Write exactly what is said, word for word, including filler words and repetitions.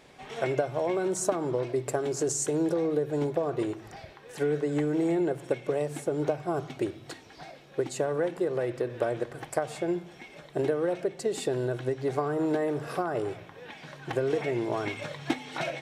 and the whole ensemble becomes a single living body through the union of the breath and the heartbeat, which are regulated by the percussion and a repetition of the divine name Hai, the living one.